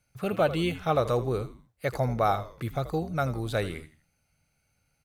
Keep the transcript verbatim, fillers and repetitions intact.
फोरबादि हालतआवबो एखम्बा बिफाखौ नांगौ जायो।